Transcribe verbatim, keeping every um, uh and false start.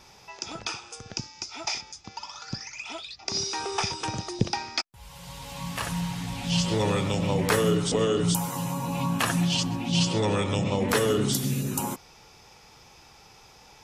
Slurring on my words, words. Slurring on my words.